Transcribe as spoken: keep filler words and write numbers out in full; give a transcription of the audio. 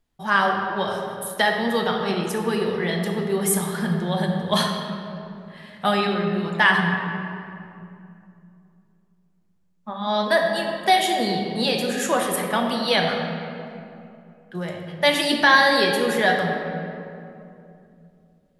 话，我在工作岗位里就会有人就会比我小很多很多，然后也有人比我大很多。哦，那你但是你你也就是硕士才刚毕业嘛？对，但是一般也就是等